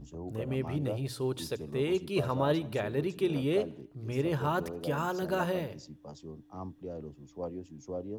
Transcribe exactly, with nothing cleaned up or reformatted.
में भी नहीं सोच सकते कि हमारी गैलरी के लिए मेरे हाथ क्या लगा है।